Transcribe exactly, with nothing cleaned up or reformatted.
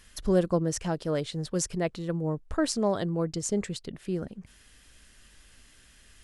His political miscalculations was connected to more personal and more disinterested feeling.